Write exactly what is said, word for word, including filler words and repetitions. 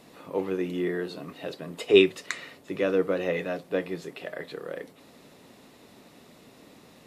over the years and has been taped together, but hey, that, that gives it character, right?